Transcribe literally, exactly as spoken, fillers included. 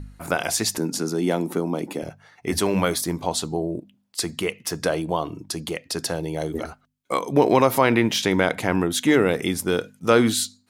that assistance as a young filmmaker, it's almost impossible to get to day one, to get to turning over. Yeah. Uh, what, what I find interesting about Camera Obscura is that those